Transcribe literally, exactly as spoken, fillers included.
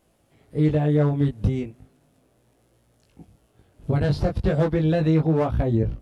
إلى يوم الدين، ونستفتح بالذي هو خير.